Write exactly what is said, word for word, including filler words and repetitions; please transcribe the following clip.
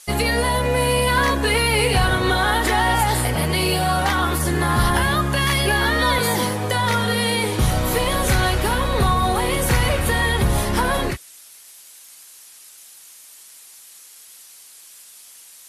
If you let me, I'll be out of my dress and into your arms tonight. I'll bet you're not without it. Feels like I'm always waiting. I'm